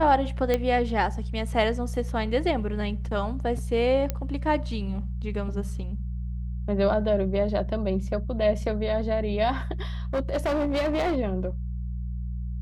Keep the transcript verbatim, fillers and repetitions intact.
hora de poder viajar, só que minhas férias vão ser só em dezembro, né? Então vai ser complicadinho, digamos assim. Mas eu adoro viajar também. Se eu pudesse, eu viajaria. Eu só vivia viajando.